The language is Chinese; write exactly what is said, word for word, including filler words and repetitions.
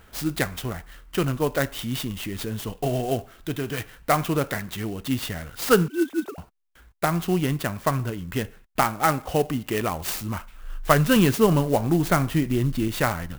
只讲出来，就能够再提醒学生说，哦哦哦，对对对，当初的感觉我记起来了，甚至是什么，当初演讲放的影片档案 copy 给老师嘛，反正也是我们网络上去连结下来的，